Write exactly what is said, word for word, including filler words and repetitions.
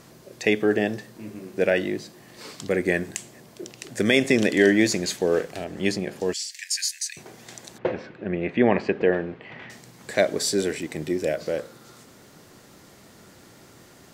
tapered end mm-hmm. that I use. But again, the main thing that you're using is for um, using it for consistency. If, I mean, if you want to sit there and cut with scissors, you can do that, but